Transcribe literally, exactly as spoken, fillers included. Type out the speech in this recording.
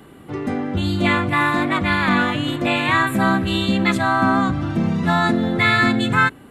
嫌がらないで遊びましょう。どんなに